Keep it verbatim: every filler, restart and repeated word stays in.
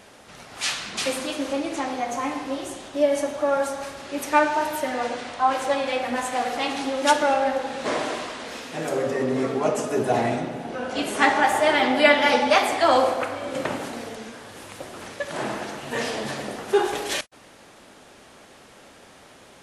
Excuse me, can you tell me the time, please? Yes, of course. It's half past seven. Oh, it's very late, I must go. Thank you. No problem. Hello, Jenny. What's the time? It's half past seven. We are late. Let's go.